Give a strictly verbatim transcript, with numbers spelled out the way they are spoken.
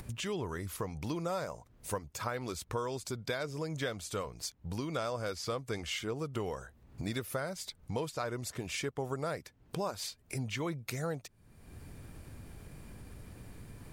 Jewelry from Blue Nile. From timeless pearls to dazzling gemstones, Blue Nile has something she'll adore. Need it fast? Most items can ship overnight. Plus, enjoy guaranteed